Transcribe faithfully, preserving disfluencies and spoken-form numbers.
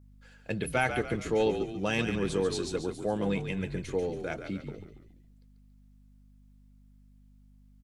and de facto control of the land and resources that were formerly in the control of that people.